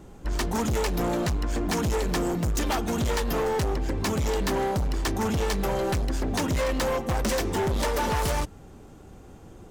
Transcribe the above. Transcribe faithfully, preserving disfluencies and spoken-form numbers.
Gurieno, Gurieno, mutima Gurieno, Gurieno, Gurieno, Gurieno, Gurieno.